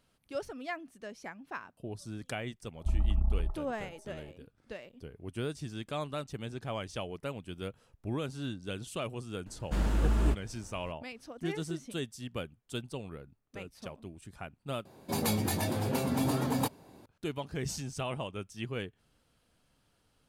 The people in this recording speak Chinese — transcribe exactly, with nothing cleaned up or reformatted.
有什么样子的想法，或是该怎么去应对等等之类的。对对 对, 对，我觉得其实刚刚当前面是开玩笑，我但我觉得不论是人帅或是人丑，都不能性骚扰。没错，因为这是最基本尊重人的角度去看。那对方可以性骚扰的机会